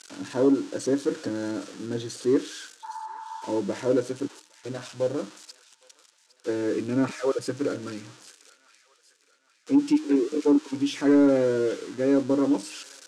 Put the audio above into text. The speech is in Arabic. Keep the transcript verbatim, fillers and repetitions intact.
بحاول اسافر كماجستير، او بحاول اسافر منح بره، آه، ان انا احاول اسافر المانيا. انتي ايه برضه مفيش حاجه جايه بره مصر؟